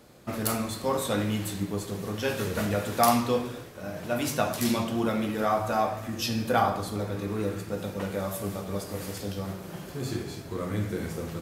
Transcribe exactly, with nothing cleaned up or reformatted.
Anche l'anno scorso, all'inizio di questo progetto, è cambiato tanto, eh, la vista più matura, migliorata, più centrata sulla categoria rispetto a quella che ha affrontato la scorsa stagione. Sì, sì, sicuramente è stata